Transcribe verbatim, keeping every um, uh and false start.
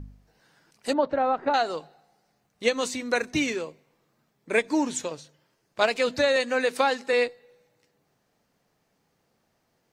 Hemos trabajado y hemos invertido recursos para que a ustedes no les falte